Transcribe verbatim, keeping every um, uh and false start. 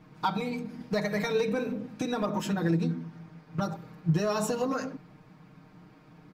আপনি দেখেন এখানে লিখবেন তিন নাম্বার কোশ্চেন আগে লিখি দেওয়া আছে হলো